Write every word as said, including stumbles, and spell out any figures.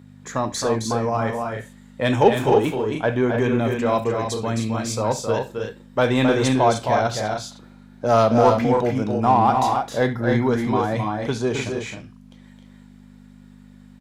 Trump saved my life. my life. And hopefully, and hopefully I do a good, do a enough, good job enough job of explaining, explaining myself, myself that by the end by of this podcast, podcast uh, more, uh, people more people than not agree, agree with my, my position. position.